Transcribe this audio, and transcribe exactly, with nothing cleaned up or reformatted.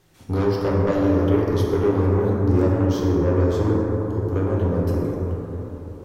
Gaur kanpaina ere espero genuen diagnosi ebaluazio problemen emantzikin.